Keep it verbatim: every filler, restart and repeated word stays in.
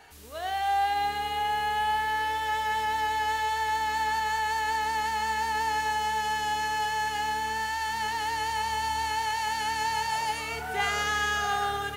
Way down